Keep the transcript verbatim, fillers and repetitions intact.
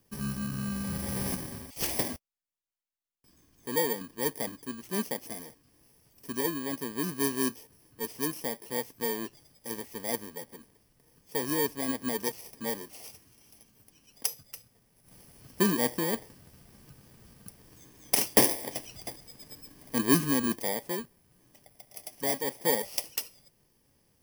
Hello and welcome to the Slingshot channel. Today we want to revisit a slingshot crossbow as a survival weapon. So here is one of my best models. Pretty accurate and reasonably powerful, but of course